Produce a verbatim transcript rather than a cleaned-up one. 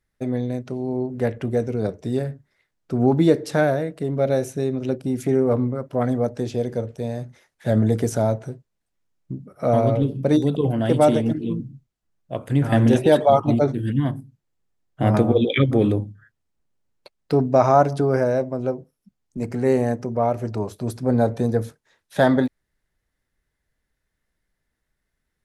मिलने तो वो गेट टुगेदर हो जाती है। तो वो भी अच्छा है, कई बार ऐसे मतलब कि फिर हम पुरानी बातें शेयर करते हैं फैमिली के साथ। हाँ आ, मतलब पर वो ये तो होना के ही बाद चाहिए, लेकिन मतलब अपनी हाँ फैमिली जैसे के अब साथ बाहर निकल। जो है ना। हाँ तो हाँ बोलो, अब बोलो। तो बाहर जो है मतलब निकले हैं तो बाहर फिर दोस्त दोस्त बन जाते हैं जब फैमिली